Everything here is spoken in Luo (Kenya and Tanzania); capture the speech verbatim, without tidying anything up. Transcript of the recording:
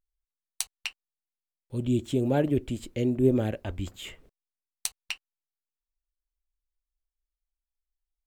Odiochieng' mar jotich en dwe mar abich.